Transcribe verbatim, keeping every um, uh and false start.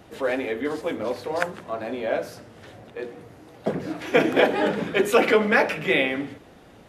For any, have you ever played Maelstrom on N E S? It, it's like a mech game.